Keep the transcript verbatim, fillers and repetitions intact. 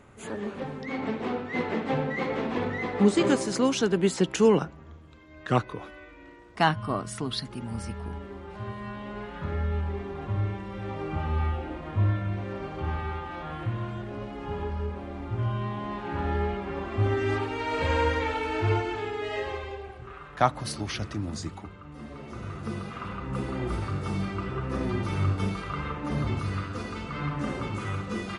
Muzika se sluša da bi se čula. Kako? Kako slušati muziku? Kako slušati muziku?